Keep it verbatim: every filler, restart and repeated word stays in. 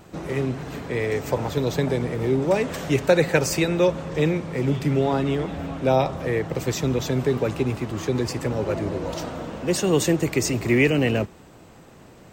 en eh, formación docente en, en el Uruguay y estar ejerciendo en el último año la eh, profesión docente en cualquier institución del sistema educativo uruguayo. De esos docentes que se inscribieron en la